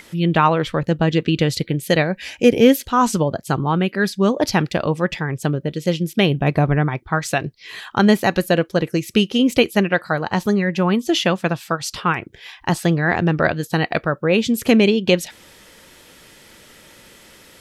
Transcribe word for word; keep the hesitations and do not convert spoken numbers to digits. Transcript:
billion dollars worth of budget vetoes to consider, it is possible that some lawmakers will attempt to overturn some of the decisions made by Governor Mike Parson. On this episode of Politically Speaking, State Senator Carla Eslinger joins the show for the first time. Eslinger, a member of the Senate Appropriations Committee, gives